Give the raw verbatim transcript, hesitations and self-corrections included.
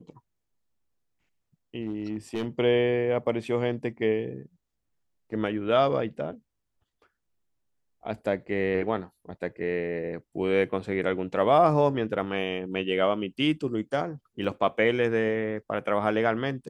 Y siempre apareció gente que, que me ayudaba y tal, hasta que, bueno, hasta que pude conseguir algún trabajo mientras me, me llegaba mi título y tal, y los papeles de, para trabajar legalmente.